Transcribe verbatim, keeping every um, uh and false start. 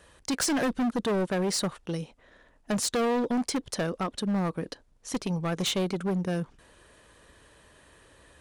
Dixon opened the door very softly, and stole on tiptoe up to Margaret, sitting by the shaded window.